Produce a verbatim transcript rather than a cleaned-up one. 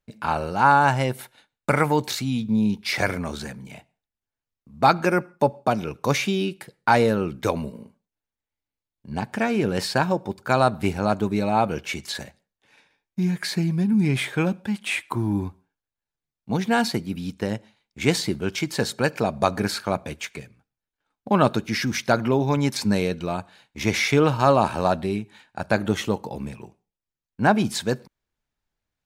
a láhev prvotřídní černozemě. Bagr popadl košík a jel domů. Na kraji lesa ho potkala vyhladovělá vlčice. Jak se jmenuješ, chlapečku? Možná se divíte, že si vlčice spletla Bagr s chlapečkem. Ona totiž už tak dlouho nic nejedla, že šilhala hlady a tak došlo k omylu. Navíc ve